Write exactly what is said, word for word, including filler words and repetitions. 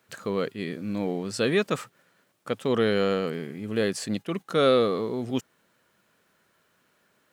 Ветхого и Нового Заветов, которая является не только в